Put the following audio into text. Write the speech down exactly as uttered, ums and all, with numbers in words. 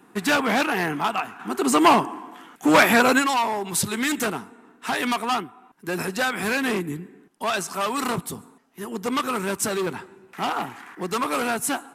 حجاب حرنا ما ضاي ما تبصمون كوا حرانين أو مسلمين تنا هاي مقلان ده الحجاب حرانين وأسقاوي ربطه ودمقنا الرئاسة لينا ها ودمقنا الرئاسة